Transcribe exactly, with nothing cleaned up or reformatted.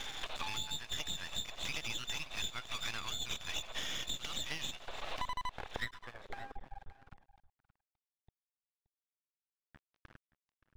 Warum muss das ein Trick sein? Es gibt viele, die so denken, es mag nur keiner auszusprechen. Es wird uns helfen.